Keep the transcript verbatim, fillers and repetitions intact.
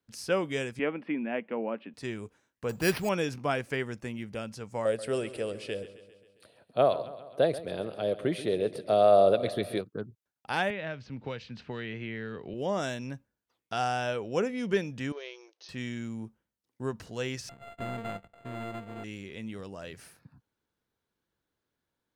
It's so good. If you haven't seen that, go watch it too. But this one is my favorite thing you've done so far. It's really killer shit. Oh, thanks, man. I appreciate it. Uh, that makes me feel good. I have some questions for you here. One, uh, what have you been doing to replace in your life?